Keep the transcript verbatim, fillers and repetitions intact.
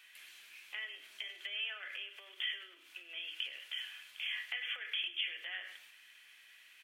and and they are able to make it. And for a teacher, that